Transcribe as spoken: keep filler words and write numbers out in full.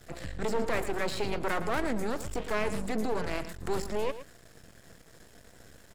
В результате вращения барабана мед стекает в бидоны. После